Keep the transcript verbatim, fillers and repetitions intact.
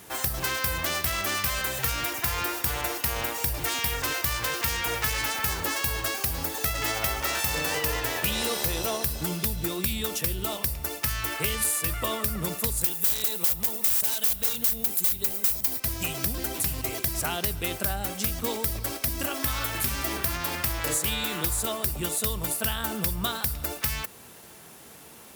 Io però un dubbio io ce l'ho, e se poi non fosse il vero amore sarebbe inutile, inutile, sarebbe tragico, drammatico. Sì, lo so, io sono strano, ma